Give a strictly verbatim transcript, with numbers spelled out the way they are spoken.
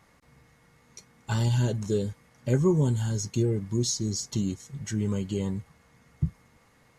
I had the "everyone has Gary Busey's teeth" dream again.